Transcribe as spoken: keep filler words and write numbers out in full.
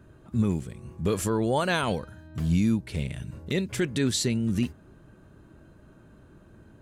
moving, but for one hour, you can. Introducing the